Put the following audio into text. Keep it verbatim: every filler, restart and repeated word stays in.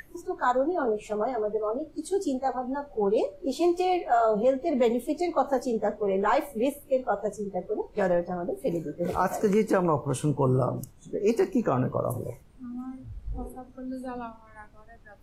কারণে অনেক সময় আমাদের অনেক কিছু চিন্তা ভাবনা করে পেশেন্টের হেলথের বেনিফিটের কথা চিন্তা করে লাইফ রিস্কের কথা চিন্তা করে জরায়ুটা আমাদের ফেলে দিতে হয়। আজকে যেটা আমরা অপারেশন করলাম এটা কি কারণে করা হলো? আমার প্রস্রাব করলে জ্বালা